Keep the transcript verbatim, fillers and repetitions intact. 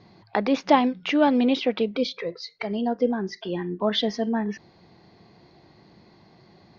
At this time, two administrative districts, Canino Timansky and Bolshe-Sermansky,